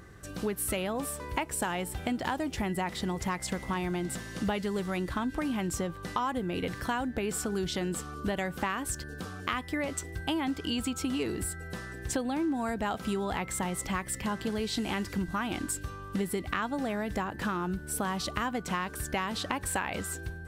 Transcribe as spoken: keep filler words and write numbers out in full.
with sales, excise, and other transactional tax requirements by delivering comprehensive, automated cloud-based solutions that are fast, accurate, and easy to use. To learn more about fuel excise tax calculation and compliance, visit avalara dot com slash avatax dash excise.